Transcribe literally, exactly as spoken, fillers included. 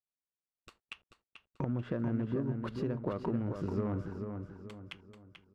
Omushana nigwo gurikukira kwaka omu nsi zoona.